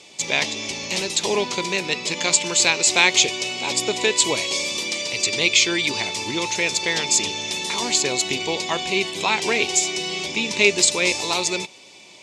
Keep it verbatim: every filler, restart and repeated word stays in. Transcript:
and a total commitment to customer satisfaction. That's the Fitz way. And to make sure you have real transparency, our salespeople are paid flat rates. Being paid this way allows them